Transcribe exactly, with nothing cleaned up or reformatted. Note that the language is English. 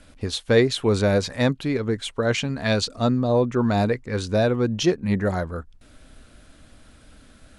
His face was as empty of expression, as unmelodramatic as that of a jitney driver.